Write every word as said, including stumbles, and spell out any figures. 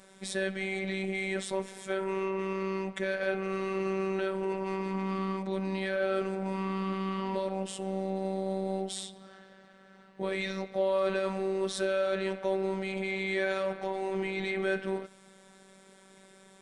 سبيله صفا كأنهم بنيان مرصوص وإذ قال موسى لقومه يا قوم لم تؤمنون